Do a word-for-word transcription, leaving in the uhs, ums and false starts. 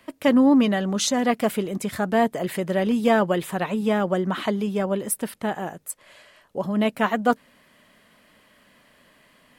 تمكنوا من المشاركة في الانتخابات الفيدرالية والفرعية والمحلية والاستفتاءات. وهناك عدة